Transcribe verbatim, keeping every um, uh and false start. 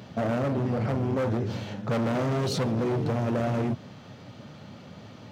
آل محمد كما صليت على